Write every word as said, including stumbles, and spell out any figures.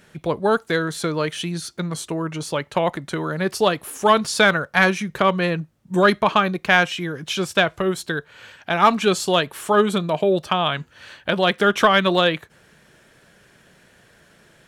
people at work there, so like she's in the store just like talking to her, and it's like front center as you come in, right behind the cashier. It's just that poster, and I'm just like frozen the whole time, and like they're trying to like